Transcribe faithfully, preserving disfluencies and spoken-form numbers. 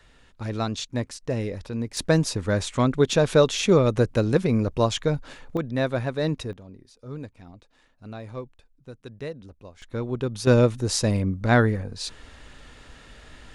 I lunched next day at an expensive restaurant which I felt sure that the living Laploshka would never have entered on his own account, and I hoped that the dead Laploshka would observe the same barriers.